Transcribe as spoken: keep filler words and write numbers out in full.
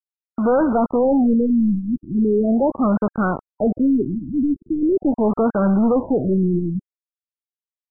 Both Vassal Union and the younger counterpart agree to focus on leadership renewal.